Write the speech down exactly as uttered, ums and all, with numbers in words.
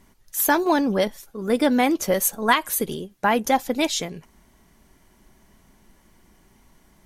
Someone with ligamentous laxity by definition.